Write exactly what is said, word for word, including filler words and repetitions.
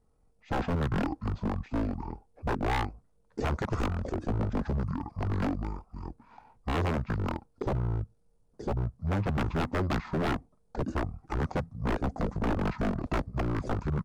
โซเชียลมีเดียอินฟลูเอนเซอร์นะเขาบอกว่าความคิดเห็นของคนบนโซเชียลมีเดียมันเยอะมากนะครับแล้วจริงๆเนี่ยคนคนไม่จำเป็นที่จะต้องไปช่วยทุกคนให้คนมีคนกลุ่มที่ไม่ได้ช่วยนะครับมันมีคนที่